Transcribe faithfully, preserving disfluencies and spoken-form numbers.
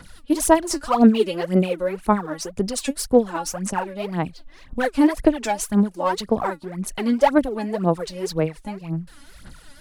He decided to call a meeting of the neighboring farmers at the district schoolhouse on Saturday night, where Kenneth could address them with logical arguments and endeavor to win them over to his way of thinking.